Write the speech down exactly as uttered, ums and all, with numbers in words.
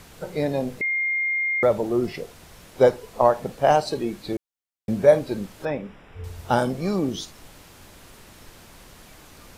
in an revolution, that our capacity to invent and think and use